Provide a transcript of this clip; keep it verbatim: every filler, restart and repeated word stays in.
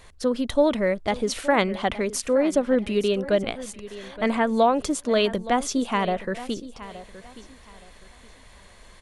So he told her that his friend had heard stories of her beauty and goodness, and had longed to lay the best he had at her feet.